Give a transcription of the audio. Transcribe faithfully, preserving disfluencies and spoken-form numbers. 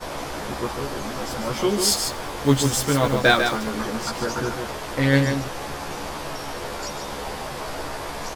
Marshals, which is a spin-off about Time Against, and